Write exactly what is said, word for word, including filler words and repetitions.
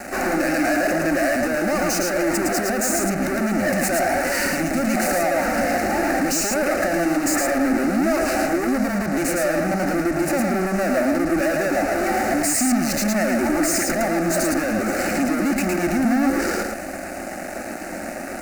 ونعلم على أن العدالة مشروعية التي تبدأ من الدفاع. لذلك فمشروع قانون المسطرة المدنية هو يضرب الدفاع. لما نضرب الدفاع نضرب ماذا؟ نضرب العدالة والسلم الاجتماعي والاستقرار المستدام. لذلك نريد